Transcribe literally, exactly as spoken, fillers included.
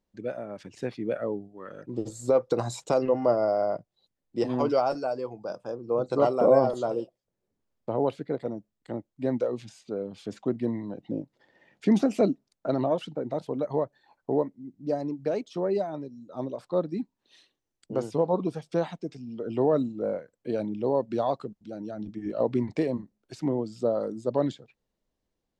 بقى فلسفي بقى و بالظبط، انا حسيتها ان هم بيحاولوا يعلق عليهم بقى، فاهم؟ اللي هو انت تعلق عليا علق عليك. فهو الفكره كانت كانت جامده قوي في في سكويد جيم اتنين. في مسلسل انا ما اعرفش انت انت عارفه ولا لا، هو هو يعني بعيد شويه عن ال... عن الافكار دي، بس هو برضه فيها حته اللي هو ال... يعني اللي هو بيعاقب يعني يعني بي... او بينتقم، اسمه ذا بانشر.